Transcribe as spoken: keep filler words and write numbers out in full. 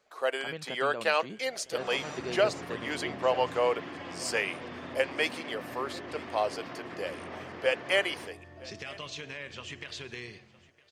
Credited I mean, to your account instantly just for using promo code ZABE and making your first deposit today. Bet anything. C'était intentionnel, j'en suis persuadé.